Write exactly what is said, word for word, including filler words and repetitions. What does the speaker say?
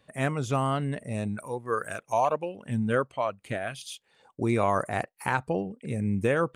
Amazon and over at Audible in their podcasts. We are at Apple in their